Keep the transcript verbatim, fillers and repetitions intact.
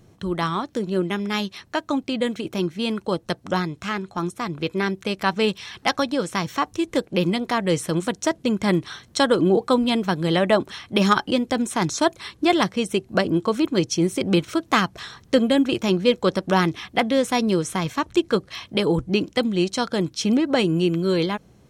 Thủ đó, từ nhiều năm nay, các công ty đơn vị thành viên của Tập đoàn Than khoáng sản Việt Nam T K V đã có nhiều giải pháp thiết thực để nâng cao đời sống vật chất tinh thần cho đội ngũ công nhân và người lao động để họ yên tâm sản xuất, nhất là khi dịch bệnh cô vít mười chín diễn biến phức tạp. Từng đơn vị thành viên của tập đoàn đã đưa ra nhiều giải pháp tích cực để ổn định tâm lý cho gần chín mươi bảy nghìn người lao động.